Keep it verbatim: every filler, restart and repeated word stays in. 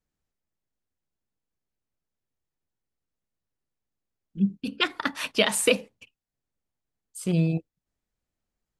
Ya sé. Sí.